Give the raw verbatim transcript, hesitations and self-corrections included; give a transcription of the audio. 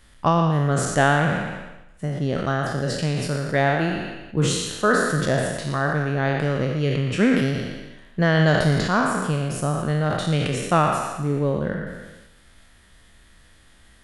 All men must die, said he at last with a strange sort of gravity, which first suggested to Marvin the idea that he had been drinking, not enough to intoxicate himself, but enough to make his thoughts bewildered.